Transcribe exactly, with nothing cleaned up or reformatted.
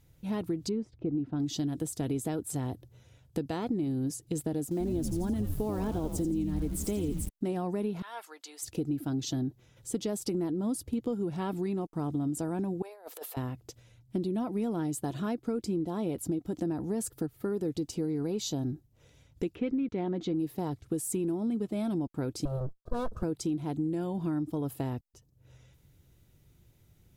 He had reduced kidney function at the study's outset. The bad news is that as many as one in four adults in the United States may already have reduced kidney function, suggesting that most people who have renal problems are unaware of the fact and do not realize that high-protein diets may put them at risk for further deterioration. The kidney-damaging effect was seen only with animal protein. Plant protein had no harmful effect.